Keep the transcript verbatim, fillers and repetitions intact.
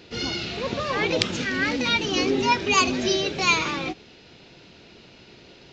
చాలా ఎంజాయ్